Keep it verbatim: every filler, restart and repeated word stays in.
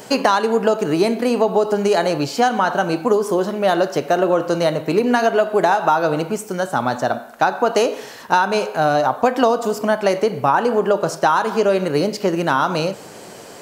టాలీవుడ్లోకి reentry ఇవ్వబోతుంది అనే విషయాలు మాత్రం ఇప్పుడు సోషల్ మీడియాలో చక్కర్లు కొడుతుంది అని ఫిలిం నగర్లో కూడా బాగా వినిపిస్తున్న సమాచారం. కాకపోతే ఆమె అప్పట్లో చూసుకున్నట్లయితే బాలీవుడ్లో ఒక స్టార్ హీరోయిన్ రేంజ్కి ఎదిగిన ఆమె